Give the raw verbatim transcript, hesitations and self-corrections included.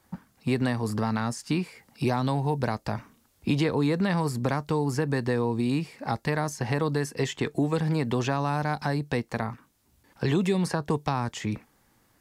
jedného z dvanástich, Jánovho brata. Ide o jedného z bratov Zebedeových a teraz Herodes ešte uvrhne do žalára aj Petra. Ľuďom sa to páči.